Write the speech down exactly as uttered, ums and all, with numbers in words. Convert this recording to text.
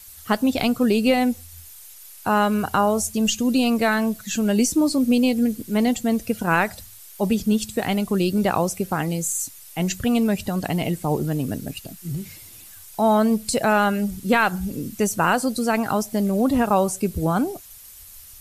hat mich ein Kollege ähm, aus dem Studiengang Journalismus und Medienmanagement gefragt, ob ich nicht für einen Kollegen, der ausgefallen ist, einspringen möchte und eine L V übernehmen möchte. Mhm. Und ähm, ja, das war sozusagen aus der Not heraus geboren.